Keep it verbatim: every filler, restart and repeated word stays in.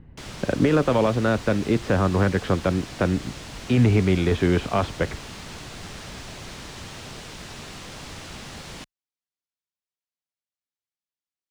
Millä tavalla sä näet tämän itse, Hannu Henriksson, tämän, tämän inhimillisyysaspektin?